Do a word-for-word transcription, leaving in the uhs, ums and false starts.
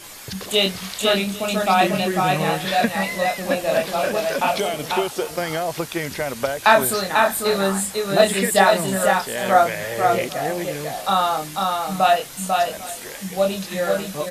did turning twenty-five and five after that point look the way that I thought it would. I'm trying to twist that thing off. Look at him trying to back. Absolutely not. Absolutely, it was it was just zapped from from um um. But but what a year.